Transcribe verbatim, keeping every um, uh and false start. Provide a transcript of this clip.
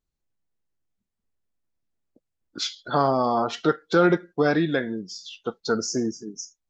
हाँ, structured query language, structured, सी सी।